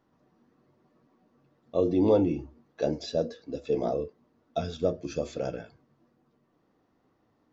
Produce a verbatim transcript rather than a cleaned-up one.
El dimoni, cansat de fer mal, es va posar frare.